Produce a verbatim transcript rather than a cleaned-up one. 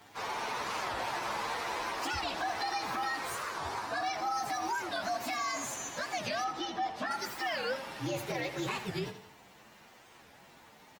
Yes, Derek, we have to do.